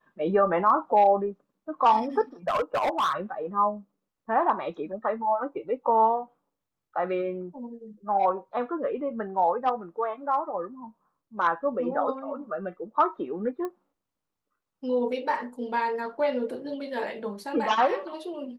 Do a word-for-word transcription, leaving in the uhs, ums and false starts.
Mẹ vô mẹ nói cô đi, chứ con không thích bị đổi chỗ hoài vậy đâu. Thế là mẹ chị cũng phải vô nói chuyện với cô. Tại vì Ừ, ngồi em cứ nghĩ đi, mình ngồi ở đâu mình quen đó rồi đúng không, mà cứ bị đúng đổi chỗ như rồi. vậy mình cũng khó chịu nữa chứ. Ngồi với bạn cùng bàn là quen rồi, tự dưng bây giờ lại đổi sang Thì bạn đấy, khác, nói chung là